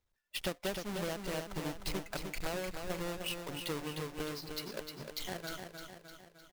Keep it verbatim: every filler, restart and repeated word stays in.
Stattdessen lehrte er Politik am Clare College und der University of Montana